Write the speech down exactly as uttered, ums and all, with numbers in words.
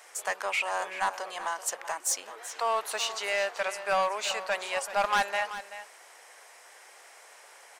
z tego, że NATO nie ma akceptacji. To, co się dzieje teraz w Białorusi, to nie jest normalne.